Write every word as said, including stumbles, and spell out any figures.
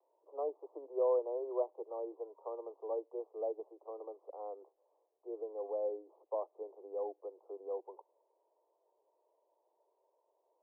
it's nice to see the R N A recognising tournaments like this, legacy tournaments, and giving away spots into the Open through the Open.